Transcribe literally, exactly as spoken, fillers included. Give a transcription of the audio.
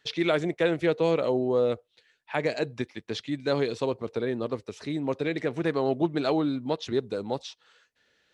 التشكيل اللي عايزين نتكلم فيها طاهر او حاجه ادت للتشكيل ده وهي اصابه مارتينيلي النهارده في التسخين. مارتينيلي كان المفروض هيبقى موجود من اول ماتش، بيبدا الماتش